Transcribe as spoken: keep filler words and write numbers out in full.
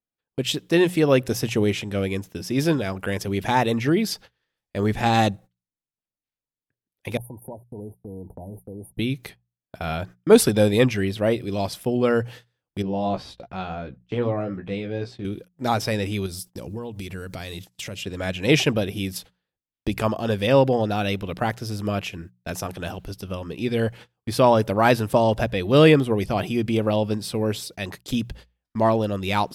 which didn't feel like the situation going into the season. Now, granted, we've had injuries, and we've had, I guess, some fluctuation in play, so to speak. Uh, mostly, though, the injuries, right? We lost Fuller. We lost uh, Jalen Armour-Davis, who, not saying that he was a world beater by any stretch of the imagination, but he's become unavailable and not able to practice as much, and that's not going to help his development either. We saw like the rise and fall of Pepe Williams, where we thought he would be a relevant source and could keep Marlon on the out